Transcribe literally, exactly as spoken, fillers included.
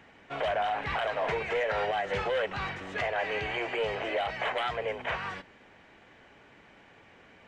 but uh, I don't know who did or why they would. And I mean, you being the uh, prominent